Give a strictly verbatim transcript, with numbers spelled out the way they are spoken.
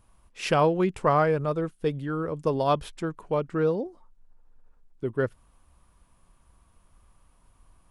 Shall we try another figure of the lobster quadrille? The Gryphon